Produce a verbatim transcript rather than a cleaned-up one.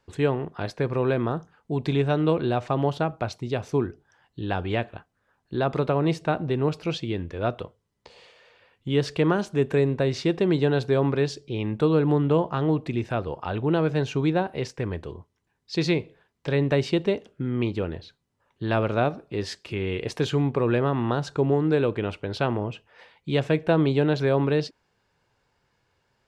solución a este problema utilizando la famosa pastilla azul, la Viagra, la protagonista de nuestro siguiente dato. Y es que más de treinta y siete millones de hombres en todo el mundo han utilizado alguna vez en su vida este método. Sí, sí, treinta y siete millones. La verdad es que este es un problema más común de lo que nos pensamos y afecta a millones de hombres